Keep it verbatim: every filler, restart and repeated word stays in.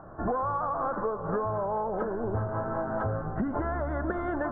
What was wrong?